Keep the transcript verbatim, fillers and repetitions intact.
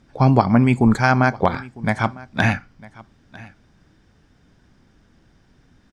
ความหวังมันมีคุณค่ามากกว่านะครับอ่า